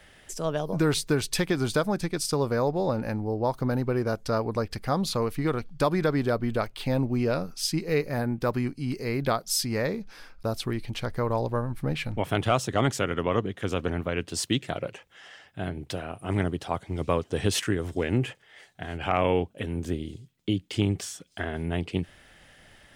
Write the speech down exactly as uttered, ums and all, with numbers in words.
Still available? There's there's tickets. There's definitely tickets still available, and, and we'll welcome anybody that uh, would like to come. So if you go to w w w dot canwea, C A N W E A dot C A, that's where you can check out all of our information. Well, fantastic. I'm excited about it because I've been invited to speak at it. And uh, I'm going to be talking about the history of wind and how in the eighteenth and nineteenth